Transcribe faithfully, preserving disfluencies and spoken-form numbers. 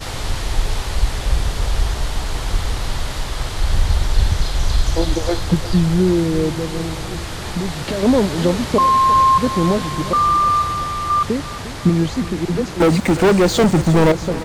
On devrait cultiver euh, carrément, j'ai envie de faire mais moi j'étais pas mais je sais que Edes m'a dit que toi Gaston t'étais dans la salle.